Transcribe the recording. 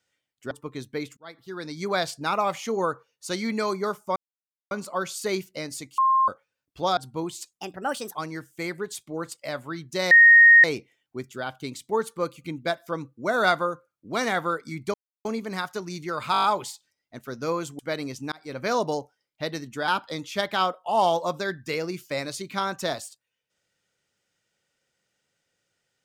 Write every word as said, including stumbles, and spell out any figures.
DraftBook is based right here in the U S, not offshore, so you know your funds are safe and secure. Plus, boosts and promotions on your favorite sports every day. With DraftKings Sportsbook, you can bet from wherever, whenever. You don't, don't even have to leave your house. And for those whose betting is not yet available, head to the Draft and check out all of their daily fantasy contests.